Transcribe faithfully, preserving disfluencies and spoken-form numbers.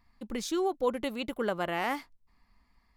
இப்படி ஷூவ போட்டுட்டு வீட்டுக்குள்ள வர?